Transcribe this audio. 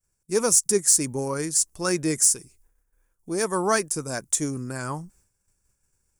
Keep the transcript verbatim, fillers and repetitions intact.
Give us Dixie, boys, play Dixie. We have a right to that tune now.